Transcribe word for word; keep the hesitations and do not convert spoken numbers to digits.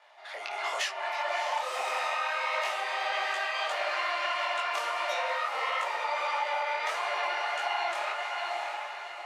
خیلی خوش اومدید.